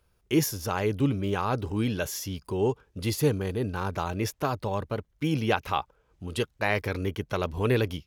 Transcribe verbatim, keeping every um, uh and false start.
اس زائد المیعاد ہوئی لسی کو جسے میں نے نادانستہ طور پر پی لیا تھا مجھے قے کرنے کی طلب ہونے لگی۔